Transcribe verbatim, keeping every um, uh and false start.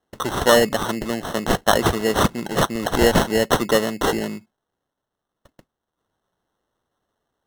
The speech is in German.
impartielle Behandlung von Speichelresten ist nur sehr schwer zu garantieren.